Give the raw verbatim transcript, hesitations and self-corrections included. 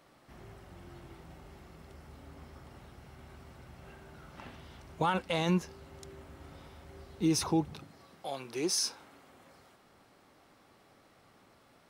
One end is hooked on this,